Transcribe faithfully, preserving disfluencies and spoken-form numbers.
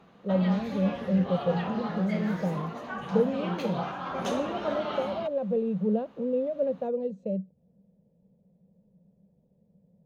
La imagen en que percibe una ventana de un niño, un niño que no estaba en la película, un niño que no estaba en el set.